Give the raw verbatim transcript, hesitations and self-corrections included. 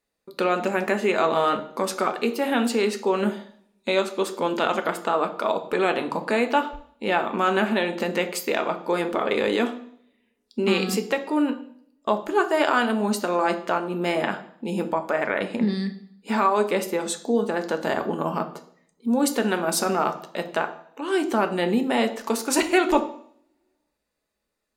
tullaan tähän käsialaan, koska itsehän siis kun joskus kun tarkastaa vaikka oppilaiden kokeita, ja mä oon nähnyt nyt sen tekstiä vaikka kuinka paljon jo, niin mm. sitten kun oppilaat ei aina muista laittaa nimeä niihin papereihin, mm. ihan oikeasti jos kuuntelet tätä ja unohat, niin muista nämä sanat, että laita ne nimet, koska se helpottaa